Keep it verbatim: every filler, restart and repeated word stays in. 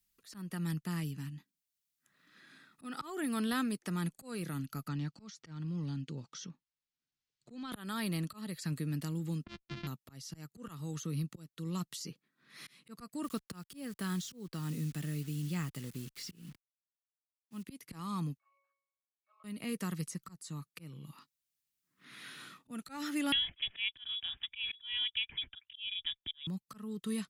Maksan tämän päivän. On auringon lämmittämän koiran kakan ja kostean mullan tuoksu. Kumara nainen kahdeksankymmentäluvun tappaissa ja kurahousuihin puettu lapsi, joka kurkottaa kieltään suutaan ympäröiviin jäätelöviiksiin. On pitkä aamu, jolloin ei tarvitse katsoa kelloa. On kahvila, mokkaruutuja